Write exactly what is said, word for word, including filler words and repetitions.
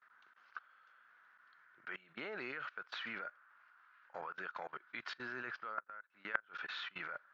Veuillez bien lire, faites suivant. On va dire qu'on veut utiliser l'explorateur client, je fais suivant.